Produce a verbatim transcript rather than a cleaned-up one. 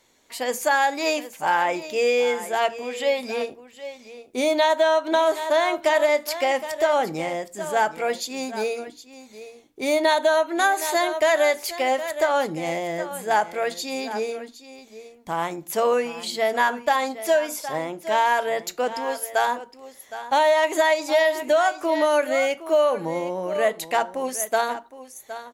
Krzesali fajki zakurzyli i na dobrą sękareczkę w toniec zaprosili. I na dobrą sękareczkę w toniec zaprosili. Tańcuj, że nam tańcuj, sękareczko tłusta, a jak zajdziesz do komory, komóreczka pusta.